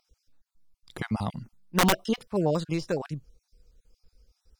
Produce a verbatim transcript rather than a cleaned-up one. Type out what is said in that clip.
København. Nummer et på vores liste over de